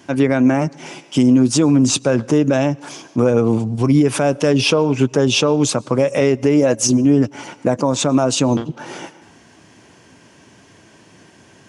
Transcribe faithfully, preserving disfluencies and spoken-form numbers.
environnement qui nous dit aux municipalités, ben, vous pourriez faire telle chose ou telle chose, ça pourrait aider à diminuer la consommation d'eau.